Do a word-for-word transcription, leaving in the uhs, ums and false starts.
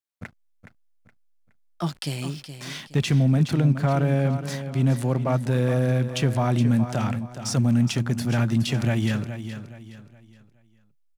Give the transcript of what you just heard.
Ok. Deci în momentul în care vine vorba de ceva alimentar, să mănânce cât vrea din ce vrea el.